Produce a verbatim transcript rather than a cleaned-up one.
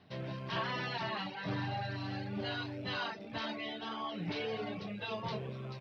I, knock, knock, knocking on heaven's door.